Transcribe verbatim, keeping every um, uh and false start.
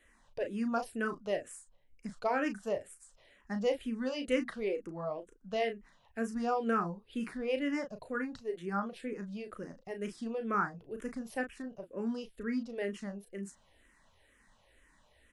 But you must note this. If God exists, and if he really did create the world, then, as we all know, he created it according to the geometry of Euclid and the human mind, with the conception of only three dimensions in